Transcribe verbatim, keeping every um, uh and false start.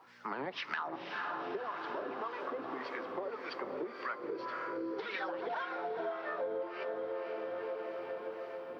Marshmallow. Yeah, marshmallow Krispies is part of this complete breakfast.